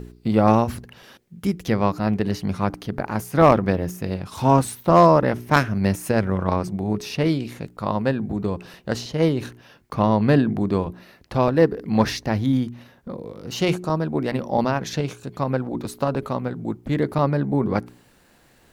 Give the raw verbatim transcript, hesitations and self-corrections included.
یافت، دید که واقعا دلش میخواد که به اسرار برسه، خواستار فهم سر و راز بود، شیخ کامل بود و یا شیخ کامل بود و طالب مشتهی. شیخ کامل بود یعنی عمر شیخ کامل بود، استاد کامل بود، پیر کامل بود و